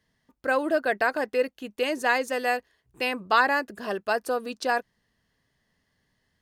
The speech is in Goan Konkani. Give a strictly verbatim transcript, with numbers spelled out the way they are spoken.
प्रौढ गटा खातीर कितेंय जाय जाल्यार तें बारांत घालपाचो विचार